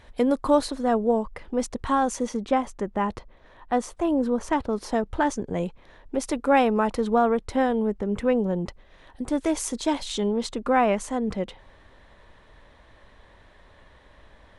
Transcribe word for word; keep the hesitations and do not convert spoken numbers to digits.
In the course of their walk, Mister Palliser suggested that, as things were settled so pleasantly, Mister Grey might as well return with them to England, and to this suggestion Mister Grey assented.